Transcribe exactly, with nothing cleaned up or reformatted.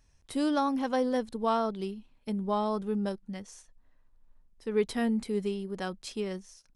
Too long have I lived wildly, in wild remoteness, to return to thee without tears.